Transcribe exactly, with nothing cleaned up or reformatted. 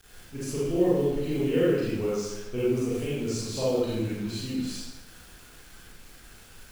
Its deplorable peculiarity was that it was the faintness of solitude and disuse.